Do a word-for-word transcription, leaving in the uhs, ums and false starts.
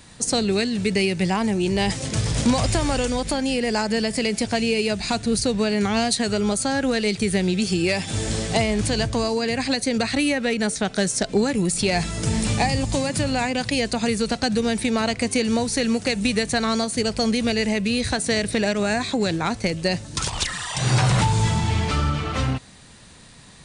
والبداية بالعناوين. مؤتمر وطني للعدالة الانتقالية يبحث سبل انعاش هذا المسار والالتزام به. انطلاق أول رحلة بحرية بين صفاقس وروسيا. القوات العراقية تحرز تقدما في معركة الموصل مكبدة عناصر التنظيم الإرهابي، خسائر في الأرواح والعتاد.